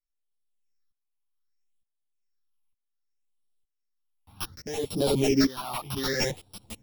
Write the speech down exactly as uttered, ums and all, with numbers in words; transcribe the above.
There's no media out here.